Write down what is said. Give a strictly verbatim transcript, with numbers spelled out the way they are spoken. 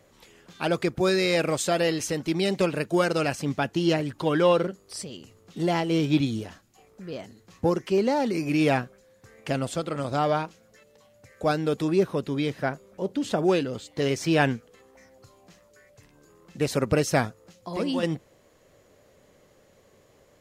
a lo que puede rozar el sentimiento, el recuerdo, la simpatía, el color, sí. la alegría. Bien. Porque la alegría que a nosotros nos daba cuando tu viejo o tu vieja o tus abuelos te decían de sorpresa, Hoy. tengo en